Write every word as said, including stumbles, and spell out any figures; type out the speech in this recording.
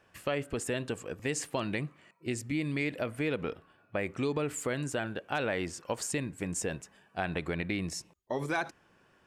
five percent of this funding is being made available by global friends and allies of Saint Vincent and the Grenadines. Of that